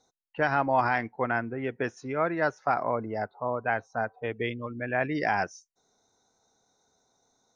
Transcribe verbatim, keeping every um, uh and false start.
که هماهنگ کننده بسیاری از فعالیت‌ها در سطح بین‌المللی است.